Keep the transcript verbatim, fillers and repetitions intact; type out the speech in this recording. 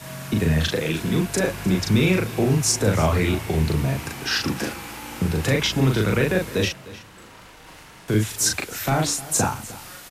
In den nächsten elf Minuten mit mir und der Rahel und dem Matt Studer. Und der Text, den wir darüber reden, das ist fünfzig Vers zehn.